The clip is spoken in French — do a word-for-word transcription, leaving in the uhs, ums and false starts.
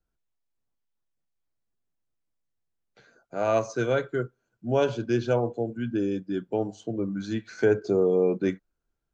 Ah, c'est vrai que moi, j'ai déjà entendu des, des bandes son de musique faites, euh, des